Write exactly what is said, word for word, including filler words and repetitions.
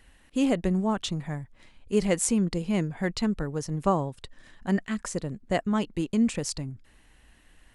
He had been watching her. It had seemed to him her temper was involved, an accident that might be interesting.